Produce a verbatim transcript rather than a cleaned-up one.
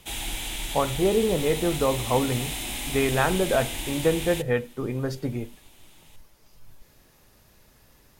On hearing a native dog howling, they landed at Indented Head to investigate.